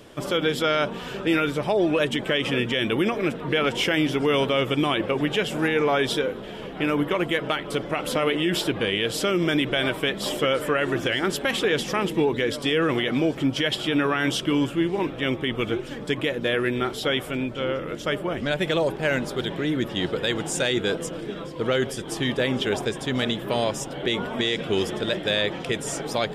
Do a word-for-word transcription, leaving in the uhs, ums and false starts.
So there's a, you know, there's a whole education agenda. We're not going to be able to change the world overnight, but we just realise that, you know, we've got to get back to perhaps how it used to be. There's so many benefits for, for everything, and especially as transport gets dearer and we get more congestion around schools, we want young people to, to get there in that safe and uh, safe way. I mean, I think a lot of parents would agree with you, but they would say that the roads are too dangerous. There's too many fast, big vehicles to let their kids cycle